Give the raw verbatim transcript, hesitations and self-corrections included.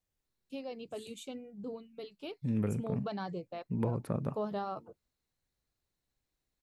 दिखेगा नहीं, पॉल्यूशन धुंध मिलके स्मोक बिल्कुल। बना देता है पूरा, बहुत ज्यादा। कोहरा।